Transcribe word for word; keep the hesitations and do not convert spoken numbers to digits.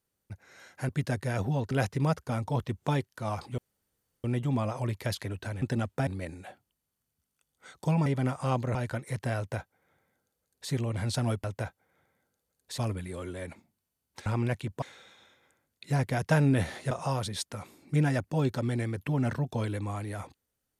Hän pitäkää huolta, lähti matkaan kohti paikkaa, jonne Jumala oli käskenyt hänen päin mennä. Kolmaivänä Abrahaikan etäältä, silloin hän sanoi päältä palvelijoilleen. Abraham näki, jääkää tänne ja aasista. Minä ja poika menemme tuonne rukoilemaan ja